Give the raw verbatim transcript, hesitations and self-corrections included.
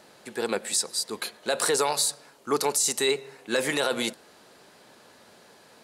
récupérer ma puissance. Donc la présence, l'authenticité, la vulnérabilité.